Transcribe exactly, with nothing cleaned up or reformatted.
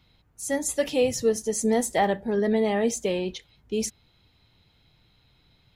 Since the case was dismissed at a preliminary stage, these